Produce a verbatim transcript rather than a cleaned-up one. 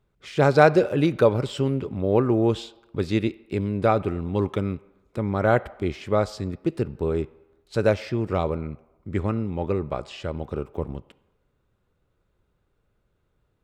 شہزادٕ علی گوہر سُنٛد مول اوس وزیر امداد الملکن تہٕ مرٲٹھا پیشوا سٕنٛدِ پِتٕرِ بٲے سداشیو راوَن بیٚہن مۄغل بادشاہ مُقرر کوٚرمُت۔